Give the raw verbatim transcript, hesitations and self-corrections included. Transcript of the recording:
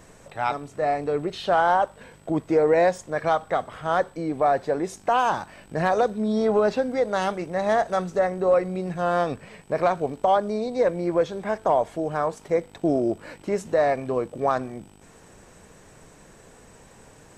นำแสดงโดยริชาร์ดกูเตียเรสนะครับกับฮาร์ดอีวาเจลิสตานะฮะแล้วมีเวอร์ชันเวียดนามอีกนะฮะนำแสดงโดยมินฮางนะครับผมตอนนี้เนี่ยมีเวอร์ชันภาคต่อ Full House Take ทูที่แสดงโดยกวน